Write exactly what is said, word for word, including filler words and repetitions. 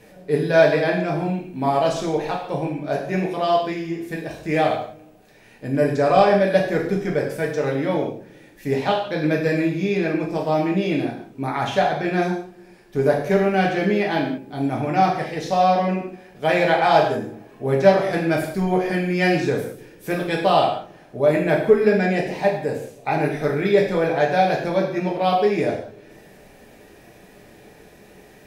إلا لأنهم مارسوا حقهم الديمقراطي في الاختيار. إن الجرائم التي ارتكبت فجر اليوم في حق المدنيين المتضامنين مع شعبنا تذكرنا جميعا أن هناك حصار غير عادل وجرح مفتوح ينزف في القطاع، وإن كل من يتحدث عن الحرية والعدالة والديمقراطية